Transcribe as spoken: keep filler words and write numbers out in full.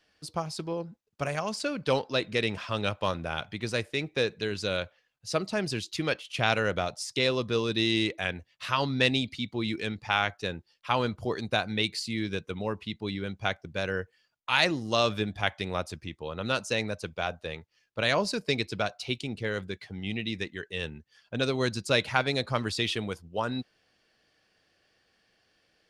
as possible. But I also don't like getting hung up on that because I think that there's a sometimes there's too much chatter about scalability and how many people you impact and how important that makes you, that the more people you impact, the better. I love impacting lots of people, and I'm not saying that's a bad thing, but I also think it's about taking care of the community that you're in. In other words, it's like having a conversation with one